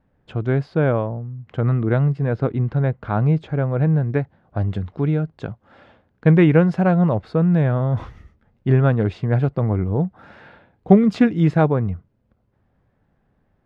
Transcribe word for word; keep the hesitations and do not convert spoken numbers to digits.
저도 했어요. 저는 노량진에서 인터넷 강의 촬영을 했는데 완전 꿀이었죠. 근데 이런 사랑은 없었네요. 일만 열심히 하셨던 걸로. 공칠이사 번님.